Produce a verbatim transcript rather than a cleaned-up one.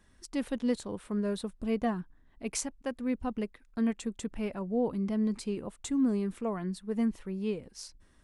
differed little from those of Breda, except that the Republic undertook to pay a war indemnity of two million florins within three years.